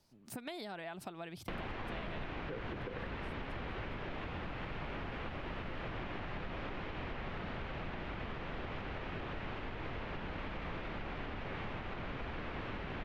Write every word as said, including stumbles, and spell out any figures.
för mig har det i alla fall varit viktigt att eh,